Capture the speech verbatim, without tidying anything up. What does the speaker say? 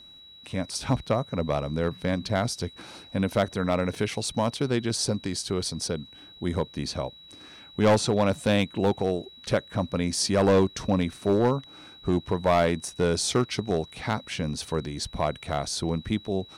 can't stop talking about them. They're fantastic. And in fact, they're not an official sponsor. They just sent these to us and said, we hope these help. We also want to thank local tech company Cielo twenty-four, who provides the searchable captions for these podcasts. So when people